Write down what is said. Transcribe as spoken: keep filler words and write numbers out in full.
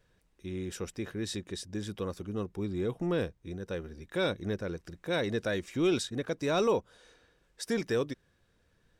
η σωστή χρήση και συντήρηση των αυτοκίνητων που ήδη έχουμε? Είναι τα υβριδικά, είναι τα ηλεκτρικά, είναι τα e-fuels, είναι κάτι άλλο? Στείλτε ό,τι